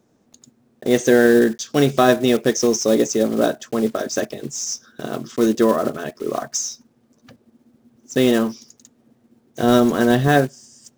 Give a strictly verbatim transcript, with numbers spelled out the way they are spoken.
I guess there are twenty-five neopixels, so I guess you have about twenty-five seconds uh, before the door automatically locks. So, you know, um, and I have